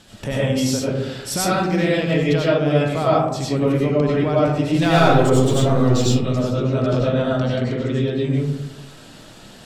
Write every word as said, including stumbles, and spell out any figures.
tennis. Sandgren che già due anni fa si qualificò per i quarti di finale, questo sono una giornata giornata anche per il